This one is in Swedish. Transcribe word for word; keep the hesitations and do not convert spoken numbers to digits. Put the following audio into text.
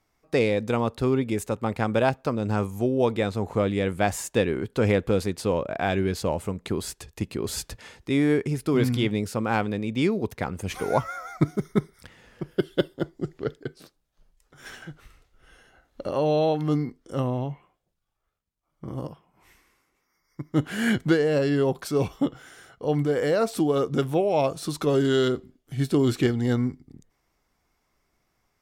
det är dramaturgiskt att man kan berätta om den här vågen som sköljer västerut och helt plötsligt så är U S A från kust till kust. Det är ju historieskrivning mm. som även en idiot kan förstå. Ja, men ja. Ja. Det är ju också, om det är så det var, så ska ju historieskrivningen